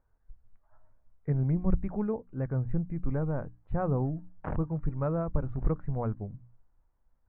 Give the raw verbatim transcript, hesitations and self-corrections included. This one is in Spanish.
En el mismo artículo, la canción titulada "Shadow" fue confirmada para su próximo álbum.